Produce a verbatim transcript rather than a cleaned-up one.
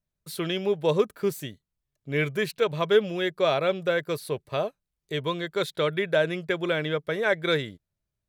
ଶୁଣି ମୁଁ ବହୁତ ଖୁସି, ନିର୍ଦ୍ଦିଷ୍ଟ ଭାବେ ମୁଁ ଏକ ଆରାମଦାୟକ ସୋଫା ଏବଂ ଏକ ଷ୍ଟଡି ଡାଇନିଂ ଟେବୁଲ ଆଣିବା ପାଇଁ ଆଗ୍ରହୀ।